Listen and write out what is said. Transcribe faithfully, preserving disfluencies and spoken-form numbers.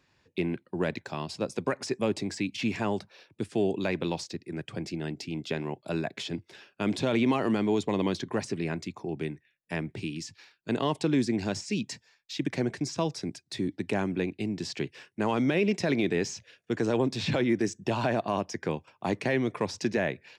in Redcar. So that's the Brexit voting seat she held before Labour lost it in the twenty nineteen general election. Um, Turley, you might remember, was one of the most aggressively anti-Corbyn M Ps. And after losing her seat, she became a consultant to the gambling industry. Now, I'm mainly telling you this because I want to show you this dire article I came across today